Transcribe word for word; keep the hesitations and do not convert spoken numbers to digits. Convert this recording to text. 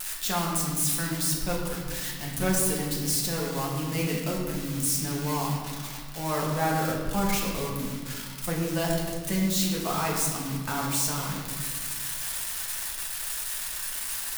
Johnson's furnace poker and thrust it into the stove while he made it open in the snow wall, or rather a partial opening, for he left a thin sheet of ice on the outer side.